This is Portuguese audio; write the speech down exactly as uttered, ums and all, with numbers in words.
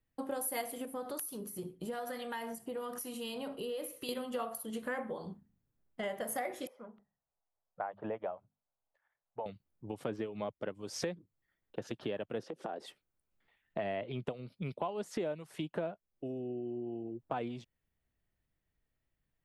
No processo de fotossíntese. Já os animais inspiram oxigênio e expiram dióxido de carbono. É, tá certíssimo. Ah, que legal. Bom, vou fazer uma para você, que essa aqui era para ser fácil. É, então, em qual oceano fica o país